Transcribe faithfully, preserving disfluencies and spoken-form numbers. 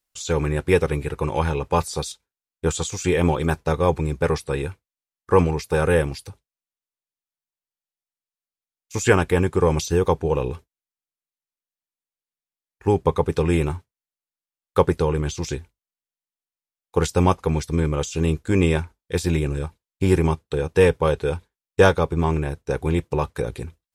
Seumin ja Pietarin kirkon ohella patsas, jossa susiemo imettää kaupungin perustajia, Romulusta ja Reemusta. Susia näkee nykyroomassa joka puolella. Luuppa Capitolina, Kapitoolimme susi. Kodistaa matkamuista myymälässä niin kyniä, esiliinoja, hiirimattoja, teepaitoja, jääkaapimagneetteja kuin lippalakkejakin,